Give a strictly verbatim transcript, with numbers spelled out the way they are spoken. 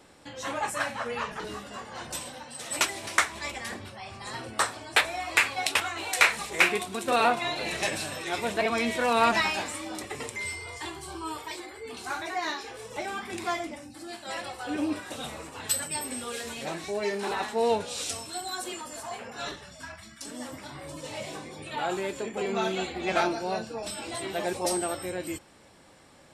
Siya mag-isa nag-pray. Edit mo to ah. Tapos tayo mag-intro ah. Yan po yung mga apo. Bali ito po yung pinirang ko. Tagal po ako nakatira dito.